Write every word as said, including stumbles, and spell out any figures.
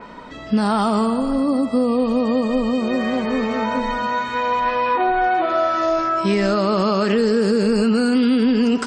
나오고 여름은